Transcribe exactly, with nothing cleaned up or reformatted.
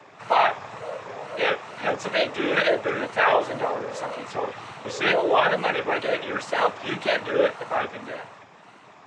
But to make do it at thirty thousand dollars or something. So you save a lot of money by getting yourself. You can do it if I can do it.